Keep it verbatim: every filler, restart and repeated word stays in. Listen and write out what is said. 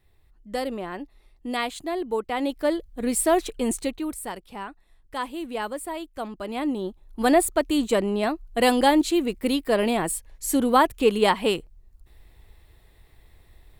दरम्यान, national botanical research institute सारख्या काही व्यावसायिक कंपन्यांनी वनस्पतीजन्य रंगांची विक्री करण्यास सुरुवात केली आहे.